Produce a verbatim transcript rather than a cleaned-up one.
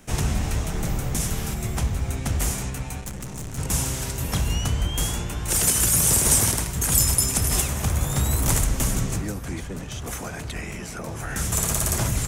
You'll be finished before the day is over.